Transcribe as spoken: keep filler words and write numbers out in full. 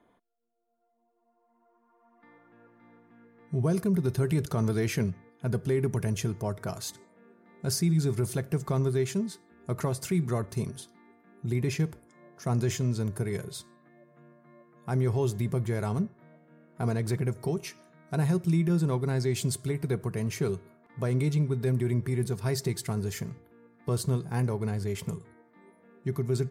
Welcome to the thirtieth conversation at the Play to Potential podcast, a series of reflective conversations across three broad themes: leadership, transitions, and careers. I'm your host Deepak Jayaraman. I'm an executive coach, and I help leaders and organizations play to their potential by engaging with them during periods of high-stakes transition, personal and organizational. You could visit